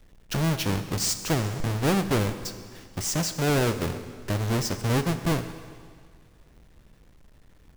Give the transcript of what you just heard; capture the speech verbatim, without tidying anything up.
Georgia is strong and very great. He says moreover that he is of noble birth.